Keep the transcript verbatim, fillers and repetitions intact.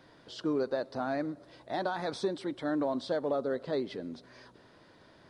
school at that time, and I have since returned on several other occasions.